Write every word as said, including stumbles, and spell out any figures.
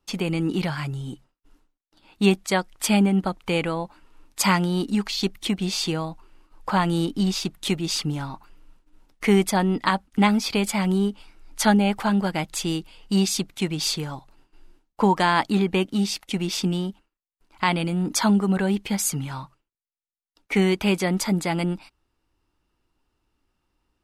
시대는 이러하니 옛적 재는 법대로 장이 육십 규빗이요 광이 이십 규빗이며 그 전 앞 낭실의 장이 전의 광과 같이 이십 규빗이요 고가 백이십 규빗이니 안에는 정금으로 입혔으며 그 대전 천장은